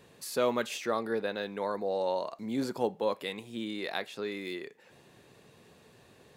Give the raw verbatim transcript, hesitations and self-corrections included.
so much stronger than a normal musical book, and he actually